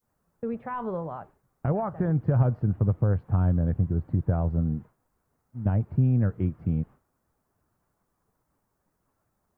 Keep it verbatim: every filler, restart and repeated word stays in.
So we traveled a lot. I walked into Hudson for the first time, and I think it was two thousand nineteen or eighteen.